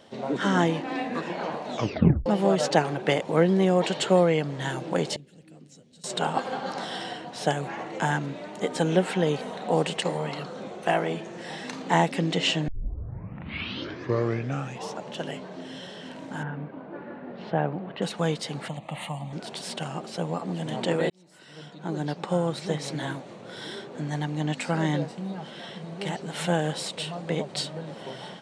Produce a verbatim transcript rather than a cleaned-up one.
Hi. My voice down a bit. We're in the auditorium now, waiting for the concert to start. So, um, it's a lovely auditorium, very air-conditioned. Very nice, actually. Um, so, we're just waiting for the performance to start. So what I'm going to do is, I'm going to pause this now, and then I'm going to try and get the first bit